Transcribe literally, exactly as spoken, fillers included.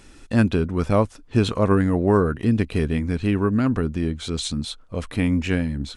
ended without his uttering a word, indicating that he remembered the existence of King James.